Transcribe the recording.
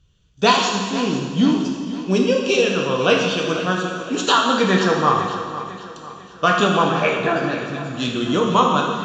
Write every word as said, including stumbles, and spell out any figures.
That's the thing. You, when you get in a relationship with a person, you stop looking at your mama. Like your mama, hey, your mama